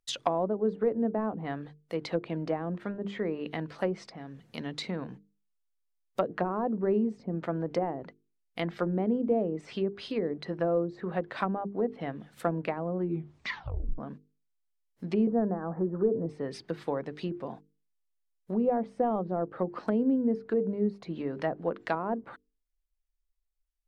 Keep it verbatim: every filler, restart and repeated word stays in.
all that was written about him, they took him down from the tree and placed him in a tomb. But God raised him from the dead, and for many days he appeared to those who had come up with him from Galilee. These are now his witnesses before the people. We ourselves are proclaiming this good news to you, that what God